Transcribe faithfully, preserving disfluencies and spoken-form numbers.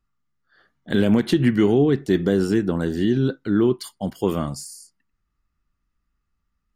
La moitié du bureau était basée dans la ville, l'autre en province.